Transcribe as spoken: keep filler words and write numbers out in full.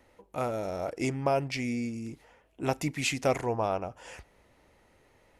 eh, e mangi la tipicità romana.